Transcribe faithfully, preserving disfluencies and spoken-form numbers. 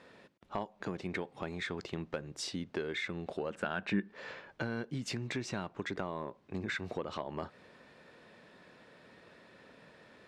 好，各位听众，欢迎收听本期的生活杂志。呃，疫情之下，不知道您生活的好吗？